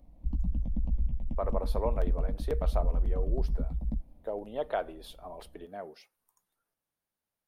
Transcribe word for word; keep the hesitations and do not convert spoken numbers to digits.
Per Barcelona i València passava la Via Augusta, que unia Cadis amb els Pirineus.